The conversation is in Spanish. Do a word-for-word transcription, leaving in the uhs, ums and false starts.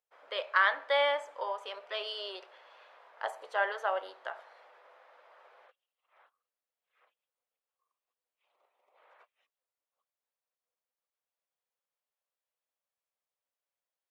de antes o siempre ir a escucharlos ahorita?